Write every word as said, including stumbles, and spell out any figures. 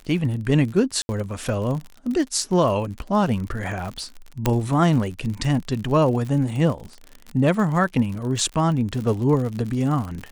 Stephen had been a good sort of a fellow, a bit slow and plodding perhaps, bovinely content to dwell within the hills, never hearkening or responding to the lure of the beyond.